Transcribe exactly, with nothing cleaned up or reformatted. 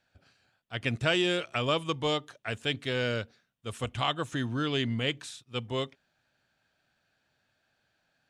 I can tell you, I love the book. I think uh, the photography really makes the book.